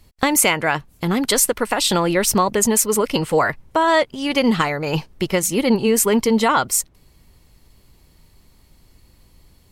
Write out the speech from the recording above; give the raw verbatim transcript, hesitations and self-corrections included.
I'm Sandra, and I'm just the professional your small business was looking for. But you didn't hire me because you didn't use LinkedIn Jobs.